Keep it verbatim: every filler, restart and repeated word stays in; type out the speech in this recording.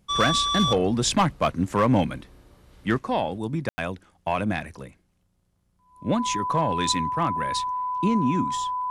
Press and hold the Smart button for a moment. Your call will be dialed automatically. Once your call is in progress, in use,